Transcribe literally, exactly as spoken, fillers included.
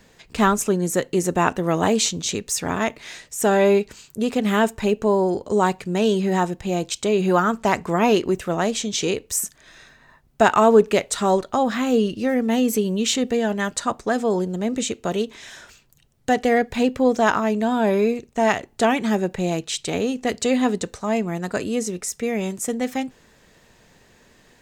Counseling is is about the relationships, right? So you can have people like me who have a P H D who aren't that great with relationships, but I would get told, oh, hey, you're amazing. You should be on our top level in the membership body. But there are people that I know that don't have a P H D, that do have a diploma and they've got years of experience and they're fantastic.